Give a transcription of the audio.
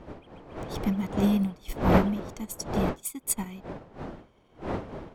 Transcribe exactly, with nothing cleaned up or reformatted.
Ich bin Madeleine und ich freue mich, dass du dir diese Zeit